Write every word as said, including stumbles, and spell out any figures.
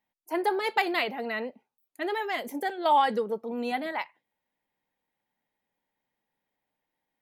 ฉันจะไม่ไปไหนทางนั้นฉันจะไม่ไปไหนฉันจะรออยู่ตรงนี้นี่แหละ